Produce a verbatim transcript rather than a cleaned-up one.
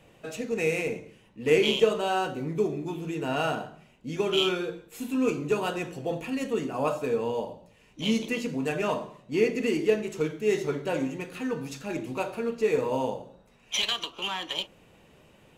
최근에 레이저나 냉동 응고술이나 이거를 수술로 인정하는 법원 판례도 나왔어요. 이 뜻이 뭐냐면 얘들이 얘기한 게 절대 절대 요즘에 칼로 무식하게 누가 칼로 째요. 제가 너 그 말도 했